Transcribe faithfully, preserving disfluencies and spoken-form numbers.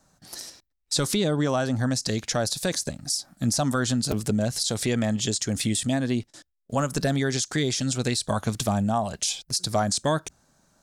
Sophia, realizing her mistake, tries to fix things. In some versions of the myth, Sophia manages to infuse humanity, one of the Demiurge's creations, with a spark of divine knowledge. This divine spark